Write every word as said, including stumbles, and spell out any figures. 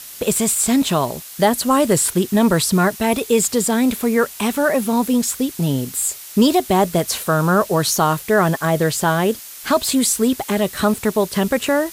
is essential. That's why the Sleep Number Smart Bed is designed for your ever-evolving sleep needs. Need a bed that's firmer or softer on either side? Helps you sleep at a comfortable temperature?